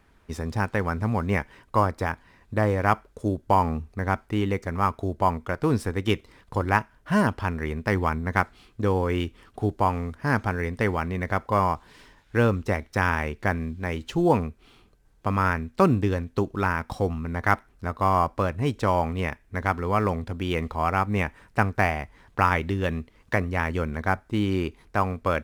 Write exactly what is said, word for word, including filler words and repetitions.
มีสัญชาติไต้หวันทั้งหมดเนี่ยก็จะได้รับคูปองนะครับที่เรียกกันว่าคูปองกระตุ้นเศรษฐกิจคนละ ห้าพัน เหรียญไต้หวันนะครับโดยคูปอง ห้าพัน เหรียญไต้หวันนี่นะครับก็เริ่มแจกจ่ายกันในช่วงประมาณต้นเดือนตุลาคมนะครับแล้วก็เปิดให้จองเนี่ยนะครับหรือว่าลงทะเบียนขอรับเนี่ยตั้งแต่ปลายเดือนกันยายนนะครับที่ต้องเปิด